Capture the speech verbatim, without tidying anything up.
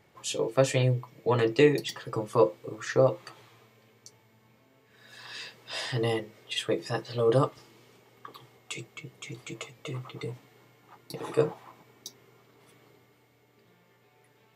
So first thing you want to do is click on Photoshop, and then just wait for that to load up. There we go.